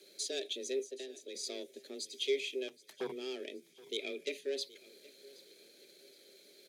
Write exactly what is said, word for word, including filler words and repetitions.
Searches incidentally solved the constitution of Marin, the odoriferous